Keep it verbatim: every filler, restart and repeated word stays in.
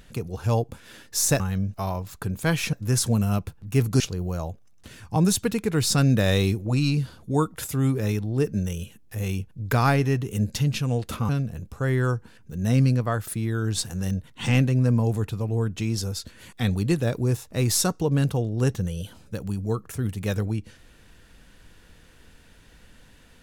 It will help set time of confession. This one up, give goodly well. On this particular Sunday, we worked through a litany, a guided, intentional time and prayer, the naming of our fears, and then handing them over to the Lord Jesus. And we did that with a supplemental litany that we worked through together. We